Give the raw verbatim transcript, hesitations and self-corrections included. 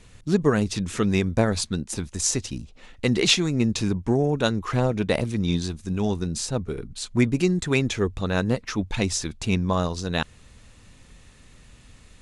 Liberated from the embarrassments of the city, and issuing into the broad, uncrowded avenues of the northern suburbs, we begin to enter upon our natural pace of ten miles an hour.